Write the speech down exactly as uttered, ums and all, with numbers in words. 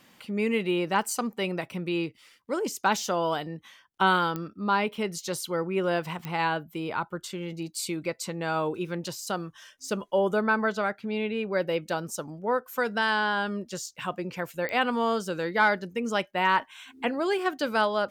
community, that's something that can be really special. And um, my kids, just where we live, have had the opportunity to get to know even just some some older members of our community where they've done some work for them, just helping care for their animals or their yards and things like that, and really have developed